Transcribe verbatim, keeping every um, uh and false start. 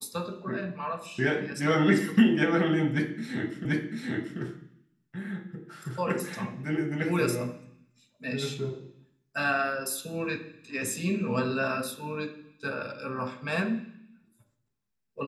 بوستات القرآن معرفش يا هي اسمها يا منين بوستات جايبها القرآن منين دي دي فارس صح اديني اديني قول يا اختيارات صاحبي اديني ماشي اختيارات آه سورة ياسين ولا سورة آه الرحمن